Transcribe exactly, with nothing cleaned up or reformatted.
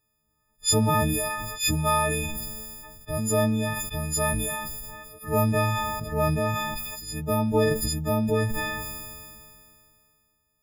Somalia, Somalia, Tanzania, Tanzania, Rwanda, Rwanda, Zimbabwe, Zimbabwe.